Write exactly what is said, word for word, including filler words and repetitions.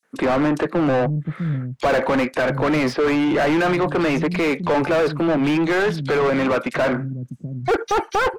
últimamente como para conectar con eso. Y hay un amigo que me dice que Cónclave es como Mean Girls, pero en el Vaticano.